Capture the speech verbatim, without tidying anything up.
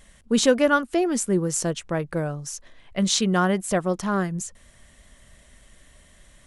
We shall get on famously with such bright girls." And she nodded several times.